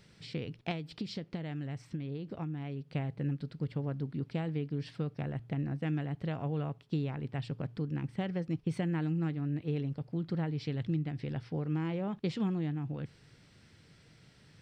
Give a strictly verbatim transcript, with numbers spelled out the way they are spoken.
Egy kisebb terem lesz még, amelyiket nem tudtuk, hogy hova dugjuk el, végül is föl kellett tenni az emeletre, ahol a kiállításokat tudnánk szervezni, hiszen nálunk nagyon élénk a kulturális élet mindenféle formája, és van olyan, ahol